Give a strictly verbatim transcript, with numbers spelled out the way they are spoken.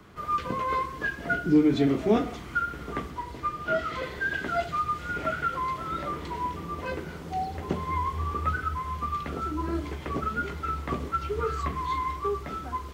So, jetzt gehen wir vor.